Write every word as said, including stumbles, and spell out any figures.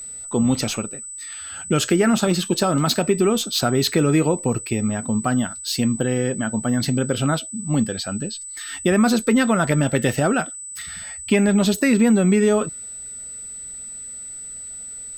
con mucha suerte. Los que ya nos habéis escuchado en más capítulos, sabéis que lo digo porque me acompaña siempre, me acompañan siempre personas muy interesantes. Y además es peña con la que me apetece hablar. Quienes nos estéis viendo en vídeo,